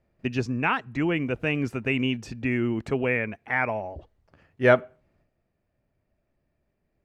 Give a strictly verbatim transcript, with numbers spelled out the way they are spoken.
They're just not doing the things that they need to do to win at all. Yep.